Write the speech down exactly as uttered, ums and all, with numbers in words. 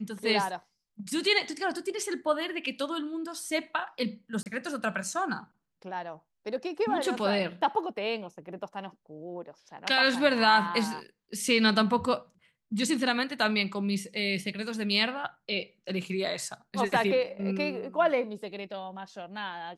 Entonces, claro. Tú, tienes, tú, claro, tú tienes el poder de que todo el mundo sepa el, los secretos de otra persona. Claro. Pero qué, qué Mucho bueno, poder. O sea, tampoco tengo secretos tan oscuros. O sea, no claro, es verdad. Es, sí, no, tampoco... Yo, sinceramente, también con mis eh, secretos de mierda, eh, elegiría esa. Es o sea, decir, ¿qué, qué, ¿cuál es mi secreto mayor? Nada.